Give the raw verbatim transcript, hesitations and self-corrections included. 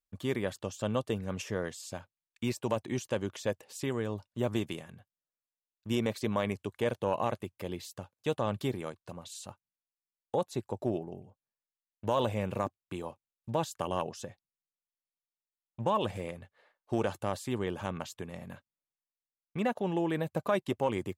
kirjastossa Nottinghamshiressä istuvat ystävykset Cyril ja Vivian. Viimeksi mainittu kertoo artikkelista, jota on kirjoittamassa. Otsikko kuuluu: Valheen rappio, vastalause. Valheen, huudahtaa Cyril hämmästyneenä. Minä kun luulin, että kaikki poliitikot